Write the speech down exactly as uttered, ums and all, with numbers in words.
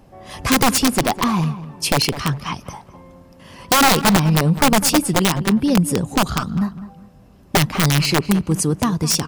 他对妻子的爱却是慷慨的。有哪个男人会为妻子的两根辫子护航呢？那看来是微不足道的小